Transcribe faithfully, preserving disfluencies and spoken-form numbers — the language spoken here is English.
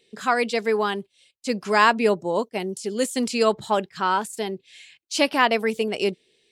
encourage everyone to grab your book and to listen to your podcast and check out everything that you're